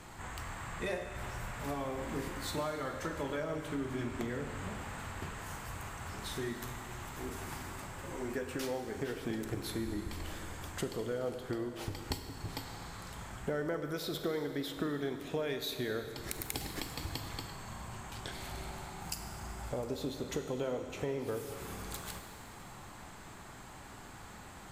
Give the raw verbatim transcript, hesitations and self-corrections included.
Yeah, uh, we can slide our trickle down tube in here. Let's see, let me get you over here so you can see the trickle down tube. Now remember, this is going to be screwed in place here. Uh, this is the trickle down chamber.